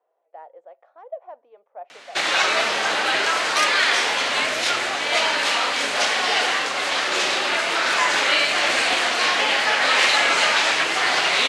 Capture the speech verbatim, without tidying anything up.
That is, I kind of have the impression that...